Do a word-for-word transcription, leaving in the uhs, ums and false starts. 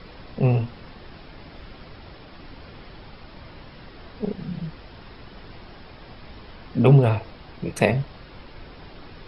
Ừm. Ừm. Đúng rồi, chính xác.